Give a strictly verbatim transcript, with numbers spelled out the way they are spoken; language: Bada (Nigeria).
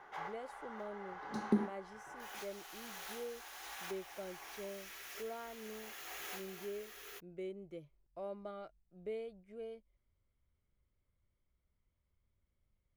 Blaise Fumanu, Magie System, Idjé, Bekantien, Klanu, Ningué, Mbende, Oma Bédoué,